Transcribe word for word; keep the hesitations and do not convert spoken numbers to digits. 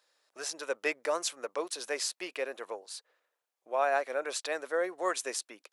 Listen to the big guns from the boats as they speak at intervals. Why, I can understand the very words they speak.